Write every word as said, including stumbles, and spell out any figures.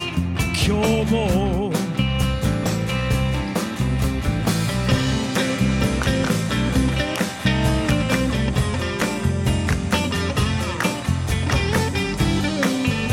今日も